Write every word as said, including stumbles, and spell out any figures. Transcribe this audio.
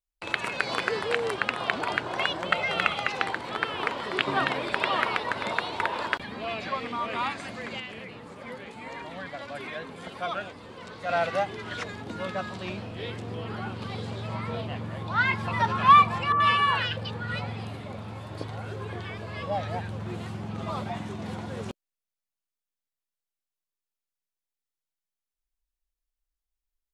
Got out of that. Still got the lead. Watch the pressure! Yeah, yeah.